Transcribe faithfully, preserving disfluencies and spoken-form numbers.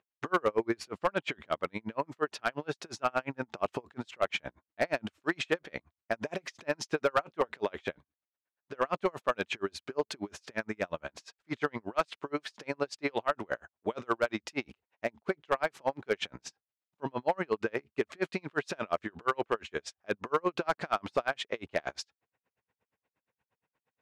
Burrow is a furniture company known for timeless design and thoughtful construction, and free shipping, and that extends to their outdoor collection. Their outdoor furniture is built to withstand the elements, featuring rust-proof stainless steel hardware, weather-ready teak, and quick-dry foam cushions. For Memorial Day, get fifteen percent off your Burrow purchase at burrow dot com slash acast.